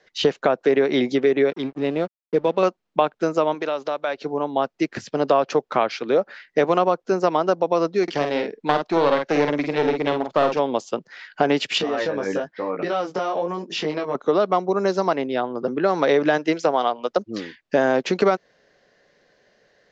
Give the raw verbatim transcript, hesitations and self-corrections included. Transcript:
şefkat veriyor, ilgi veriyor, ilgileniyor. E baba baktığın zaman biraz daha belki bunun maddi kısmını daha çok karşılıyor. E buna baktığın zaman da baba da diyor ki hani maddi olarak da yarın bir gün ele güne muhtaç olmasın. Hani hiçbir şey yaşamasın. Biraz daha onun şeyine bakıyorlar. Ben bunu ne zaman en iyi anladım biliyor musun? Evlendiğim zaman anladım. Hmm. E, çünkü ben